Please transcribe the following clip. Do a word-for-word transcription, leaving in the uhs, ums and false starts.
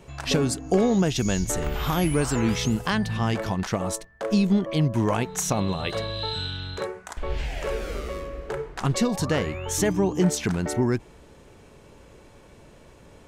shows all measurements in high resolution and high contrast, even in bright sunlight. Until today, several instruments were